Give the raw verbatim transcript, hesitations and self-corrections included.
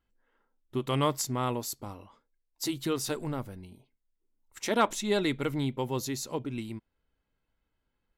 Tuto noc málo spal. Cítil se unavený. Včera přijeli první povozy s obilím.